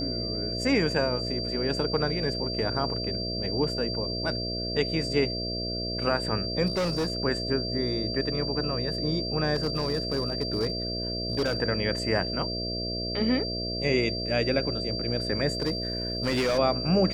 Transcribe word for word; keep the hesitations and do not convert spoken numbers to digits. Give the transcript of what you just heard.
Sí, o sea, si, si voy a estar con alguien es porque, ajá, porque me gusta y por, bueno, equis ye razón. Entonces, pues yo, eh, yo he tenido pocas novias y una de esas novias fue una que tuve durante la universidad, ¿no? Uh-huh. Eh, a ella la conocí en primer semestre, me llevaba mucho